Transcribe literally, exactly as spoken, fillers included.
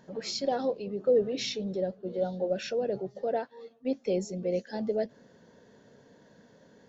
gushyiraho ibigo bibishingira kugira ngo bashobore gukora biteza imbere kandi bateza imbere